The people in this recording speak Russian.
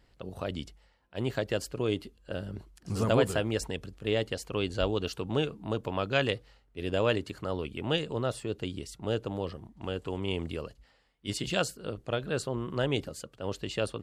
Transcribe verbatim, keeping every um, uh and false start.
уходить. Они хотят строить, э, создавать заводы. Совместные предприятия, строить заводы, чтобы мы, мы помогали, передавали технологии. Мы, у нас все это есть, мы это можем, мы это умеем делать. И сейчас прогресс, он наметился, потому что сейчас вот